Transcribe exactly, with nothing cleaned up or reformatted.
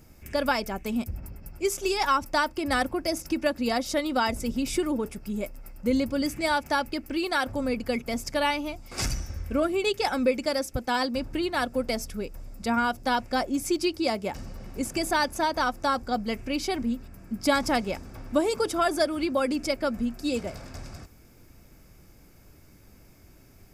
करवाए जाते हैं। इसलिए आफताब के नार्को टेस्ट की प्रक्रिया शनिवार से ही शुरू हो चुकी है। दिल्ली पुलिस ने आफताब के प्री नार्को मेडिकल टेस्ट कराए हैं। रोहिणी के अंबेडकर अस्पताल में प्री नार्को टेस्ट हुए, जहां आफताब का ईसीजी किया गया। इसके साथ साथ आफताब का ब्लड प्रेशर भी जांचा गया। वहीं कुछ और जरूरी बॉडी चेकअप भी किए गए।